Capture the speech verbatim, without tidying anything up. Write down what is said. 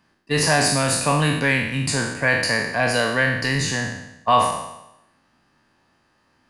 This has most commonly been interpreted as a rendition of